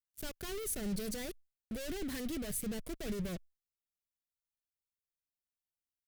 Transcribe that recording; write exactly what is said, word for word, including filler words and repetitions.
ସକାଳୁ ସଞ୍ଜ ଯାଏ ଗୋଡ଼ ଭାଙ୍ଗି ବସିବାକୁ ପଡ଼ିବ।